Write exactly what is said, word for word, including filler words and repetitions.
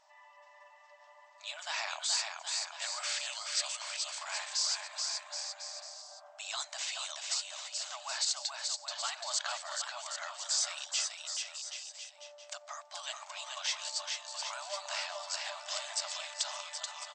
Near the house, there were fields of green grass. Beyond the fields, in the west, the land was covered with purple sage. The purple and green bushes grew on the hills and plains of Utah.